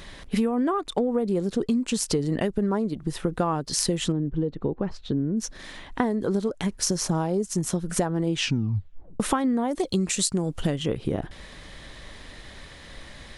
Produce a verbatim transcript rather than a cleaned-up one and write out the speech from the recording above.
If you are not already a little interested and open-minded with regard to social and political questions, and a little exercised in self-examination, you'll find neither interest nor pleasure here.